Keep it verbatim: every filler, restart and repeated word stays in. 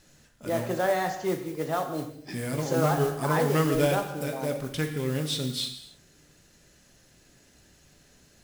Yeah, because I asked you if you could help me. Yeah, I don't so remember. I, I don't I remember that that, that particular instance.